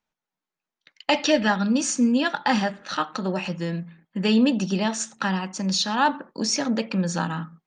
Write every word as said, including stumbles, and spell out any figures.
Akka daɣen i s-nniɣ ahat txaqeḍ weḥd-m, daymi i d-gliɣ s tqerɛet n ccrab, usiɣ-d ad kem-ẓreɣ.